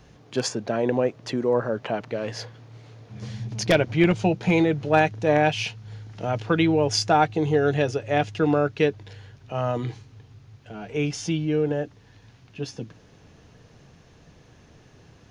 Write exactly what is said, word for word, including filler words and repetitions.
Just the Dynamite two-door hardtop, guys. It's got a beautiful painted black dash. Uh, pretty well stock in here. It has an aftermarket um, uh, A C unit. Just a